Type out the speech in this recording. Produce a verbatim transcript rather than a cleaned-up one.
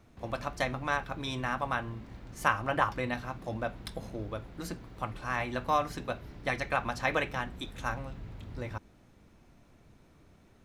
ผมประทับใจมากๆครับมีน้ำประมาณสามระดับเลยนะครับผมแบบโอ้โหแบบรู้สึกผ่อนคลายแล้วก็รู้สึกแบบอยากจะกลับมาใช้บริการอีกครั้งเลยครับ